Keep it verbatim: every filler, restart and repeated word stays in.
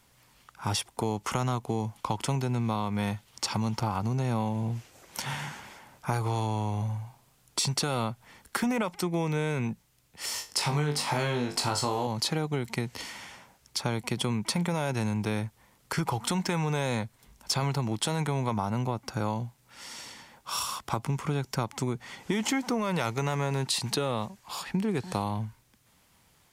아쉽고 불안하고 걱정되는 마음에 잠은 더 안 오네요. 아이고, 진짜 큰일 앞두고는 잠을 잘 자서 체력을 이렇게 잘 이렇게 좀 챙겨놔야 되는데 그 걱정 때문에 잠을 더 못 자는 경우가 많은 것 같아요. 하, 바쁜 프로젝트 앞두고 일주일 동안 야근하면은 진짜 하, 힘들겠다.